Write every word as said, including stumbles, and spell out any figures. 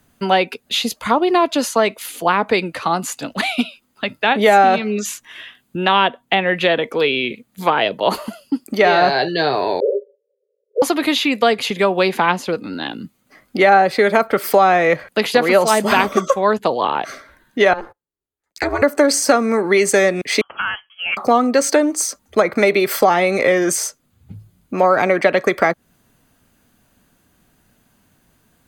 Like, she's probably not just, like, flapping constantly. Like, that yeah. seems not energetically viable. yeah. yeah, no. Also because she'd, like, she'd go way faster than them. Yeah, she would have to fly Like, she'd have to fly slow. back and forth a lot. Yeah. I wonder if there's some reason she walk long distance. Like, maybe flying is more energetically practical.